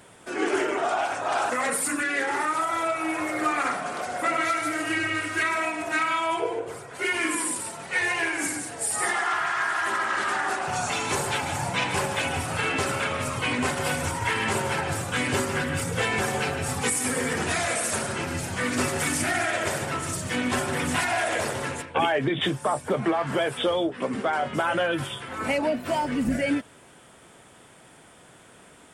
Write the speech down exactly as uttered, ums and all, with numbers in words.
Hi, this is Buster Bloodvessel from Bad Manners. Hey, what's up? This is Amy.